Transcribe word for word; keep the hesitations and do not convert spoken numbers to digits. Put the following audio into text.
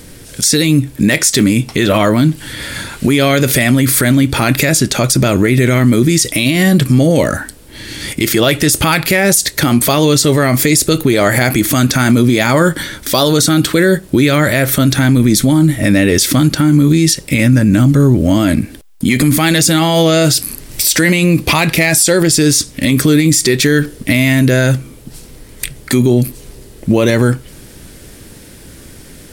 Sitting next to me is Arwen. We are the family-friendly podcast that talks about rated R movies and more. If you like this podcast, come follow us over on Facebook. We are Happy Funtime Movie Hour. Follow us on Twitter. We are at Funtime Movies one, and that is Funtime Movies and the number one. You can find us in all uh, streaming podcast services, including Stitcher and uh, Google, whatever.